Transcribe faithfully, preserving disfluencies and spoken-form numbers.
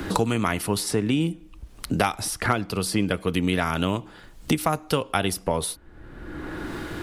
Come mai fosse lì? Da scaltro sindaco di Milano, di fatto ha risposto: